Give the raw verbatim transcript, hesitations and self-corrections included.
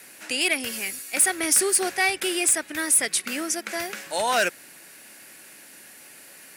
दे रहे हैं, ऐसा महसूस होता है कि ये सपना सच भी हो सकता है। और